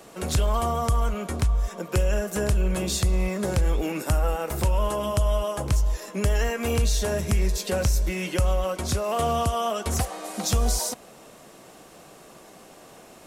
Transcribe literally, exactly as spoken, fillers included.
جان به دل میشینه اون حرفات، نمیشه هیچ کس بیاد جات جز